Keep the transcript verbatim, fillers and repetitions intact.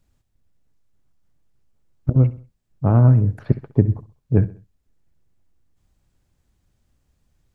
A ver. Ah, ya, sí, típico. Ya.